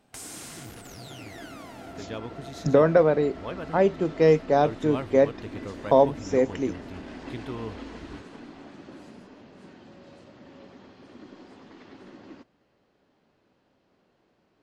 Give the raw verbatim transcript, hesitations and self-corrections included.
Don't worry, I took a cab to get home safely.